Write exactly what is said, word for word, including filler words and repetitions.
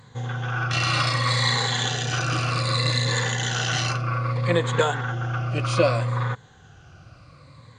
And it's done. It's uh